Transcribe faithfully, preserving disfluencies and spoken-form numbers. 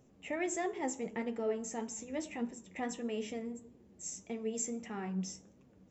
Tourism has been undergoing some serious transformations in recent times.